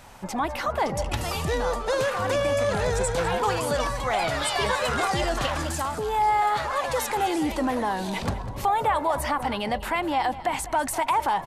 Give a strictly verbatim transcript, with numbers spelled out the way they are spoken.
To my cupboard. Annoying little friends. You don't get me off. Yeah, I'm just gonna leave them alone. Find out what's happening in the premiere of Best Bugs Forever